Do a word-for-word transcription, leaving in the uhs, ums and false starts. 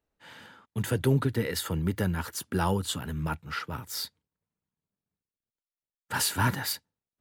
und verdunkelte es von Mitternachtsblau zu einem matten Schwarz. Was war das?